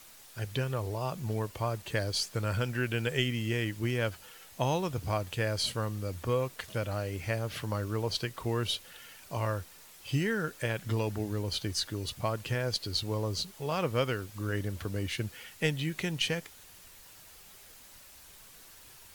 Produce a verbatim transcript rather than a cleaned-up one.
I've done a lot more podcasts than one hundred eighty-eight. We have all of the podcasts from the book that I have for my real estate course are here at Global Real Estate Schools podcast, as well as a lot of other great information. And you can check